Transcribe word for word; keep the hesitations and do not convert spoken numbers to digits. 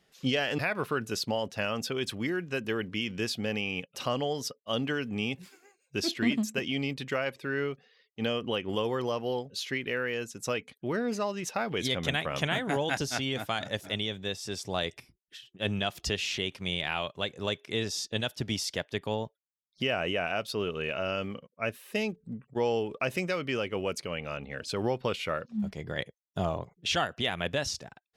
Yeah, and Haverford's a small town, so it's weird that there would be this many tunnels underneath the streets that you need to drive through. You know, like lower level street areas. It's like, where is all these highways yeah, coming can I, from? Can I roll to see if I if any of this is like enough to shake me out? Like, like is enough to be skeptical? Yeah, yeah, absolutely. Um, I think roll. I think that would be like a what's going on here. So roll plus sharp. Okay, great. Oh, sharp. Yeah, my best stat.